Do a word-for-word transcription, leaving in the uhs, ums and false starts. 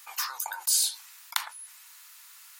improvements.